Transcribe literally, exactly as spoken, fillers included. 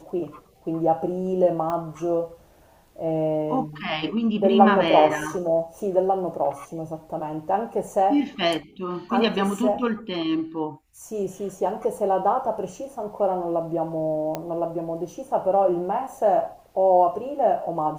qui, quindi aprile, maggio eh, Ok, quindi dell'anno primavera. prossimo, sì, dell'anno prossimo esattamente, anche se, Perfetto, quindi anche abbiamo se tutto il tempo. sì, sì, sì, anche se la data precisa ancora non l'abbiamo non l'abbiamo decisa, però il mese o aprile o maggio.